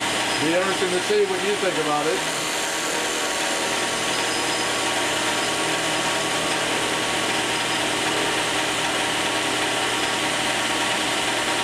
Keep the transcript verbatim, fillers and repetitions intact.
Be interesting to see what you think about it.